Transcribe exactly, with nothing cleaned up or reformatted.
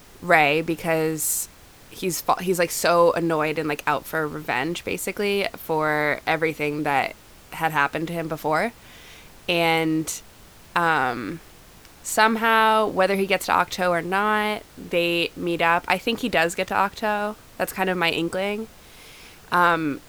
Ray because he's he's like so annoyed and like out for revenge basically for everything that had happened to him before. And um somehow, whether he gets to Ahch-To or not, they meet up. I think he does get to Ahch-To. That's kind of my inkling. Um